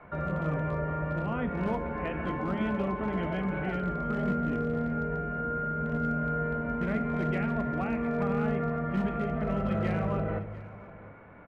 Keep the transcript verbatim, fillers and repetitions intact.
A live look at the grand opening of M G M Crimson. Tonight's the Gala Black Tie, invitation only gala.